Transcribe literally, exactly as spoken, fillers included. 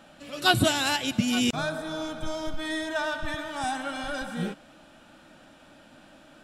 قصائدي